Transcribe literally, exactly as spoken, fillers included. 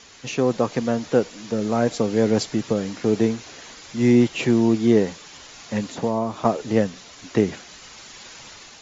The show documented the lives of various people, including Yu Zhuye and Chua Hak Lien, Dave.